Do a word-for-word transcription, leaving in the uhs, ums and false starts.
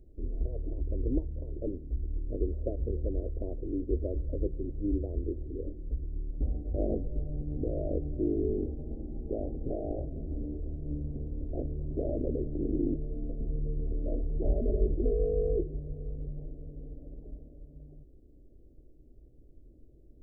Our pattern, the map pattern has been starting from our part of these events ever since we landed here. As my food, Doctor, exterminate me, exterminate me.